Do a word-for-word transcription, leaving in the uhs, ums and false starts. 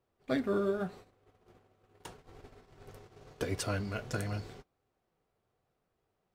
Later. Daytime Matt Damon.